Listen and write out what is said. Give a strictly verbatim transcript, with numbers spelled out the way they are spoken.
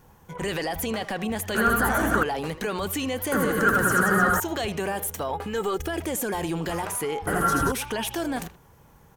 Rewelacyjna kabina stojąca Ergoline, promocyjne ceny, profesjonalna obsługa i doradztwo. Nowo otwarte Solarium Galaxy, Raciborz Klasztorna.